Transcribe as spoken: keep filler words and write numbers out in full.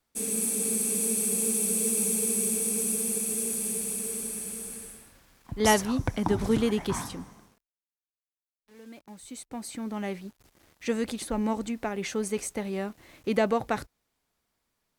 La vie est de brûler des questions. Je le mets en suspension dans la vie. Je veux qu'il soit mordu par les choses extérieures et d'abord par